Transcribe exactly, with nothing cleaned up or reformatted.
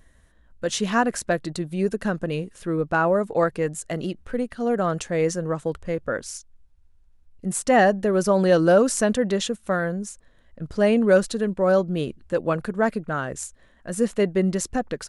But she had expected to view the company through a bower of orchids and eat pretty-colored entrees and ruffled papers. Instead, there was only a low center dish of ferns and plain roasted and broiled meat that one could recognize, as if they'd been dyspeptics